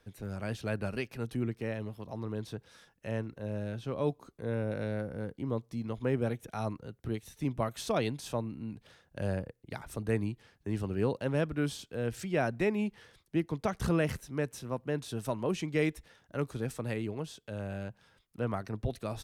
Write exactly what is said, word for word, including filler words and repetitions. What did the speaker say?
Met uh, reisleider Rick natuurlijk, hè, en nog wat andere mensen. En uh, zo ook uh, uh, iemand die nog meewerkt aan het project Theme Park Science van, uh, ja, van Danny, Danny van der Wil. En we hebben dus uh, via Danny weer contact gelegd met wat mensen van Motion Gate. En ook gezegd van, hé hey jongens, uh, wij maken een podcast